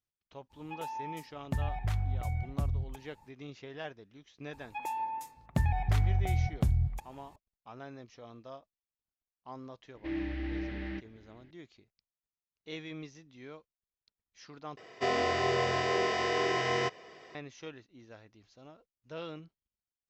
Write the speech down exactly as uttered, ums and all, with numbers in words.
toplumda senin şu anda ya bunlar da olacak dediğin şeyler de lüks. Neden? Devir değişiyor. Ama anneannem şu anda anlatıyor bana. Gezmeye gittiğimiz zaman diyor ki evimizi diyor şuradan, yani şöyle izah edeyim sana. Dağın